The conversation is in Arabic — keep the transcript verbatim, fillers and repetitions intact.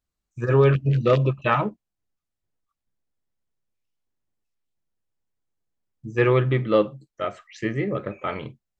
زيرو ويرد الضاد بتاعه. زيرو ويل بي بلاد بتاع سكورسيزي ولا بتاع مين؟